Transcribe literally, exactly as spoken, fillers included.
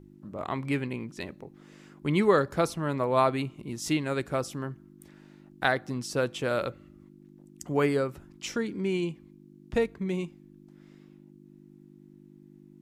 but I'm giving an example. When you are a customer in the lobby, and you see another customer act in such a way of treat me, pick me,